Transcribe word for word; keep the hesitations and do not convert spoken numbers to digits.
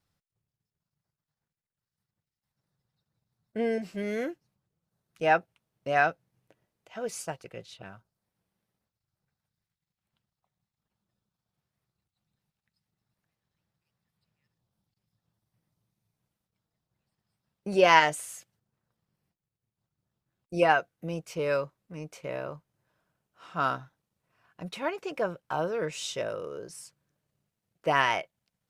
Mhm. Yep, yep. That was such a good show. Yes. Yep, me too, me too. Huh. I'm trying to think of other shows that